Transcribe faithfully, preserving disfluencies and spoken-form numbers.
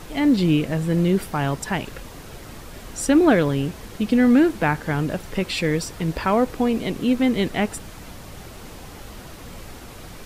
N G as the new file type. Similarly, you can remove background of pictures in PowerPoint and even in Excel.